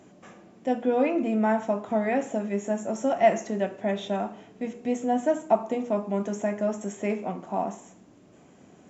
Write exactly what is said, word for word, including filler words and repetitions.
the growing demand for courier services also adds to the pressure with businesses opting for motorcycles to save on costs